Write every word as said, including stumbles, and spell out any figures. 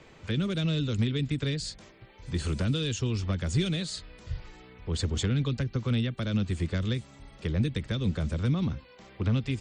pleno verano del dos mil veintitrés, disfrutando de sus vacaciones, pues se pusieron en contacto con ella para notificarle que le han detectado un cáncer de mama. Una noticia